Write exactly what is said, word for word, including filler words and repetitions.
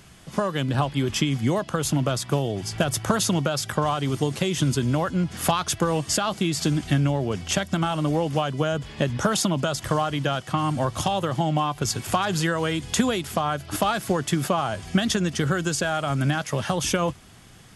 program to help you achieve your personal best goals. That's Personal Best Karate with locations in Norton, Foxborough, Southeastern, and Norwood. Check them out on the World Wide Web at personal best karate dot com or call their home office at five oh eight, two eight five, five four two five. Mention that you heard this ad on the Natural Health Show.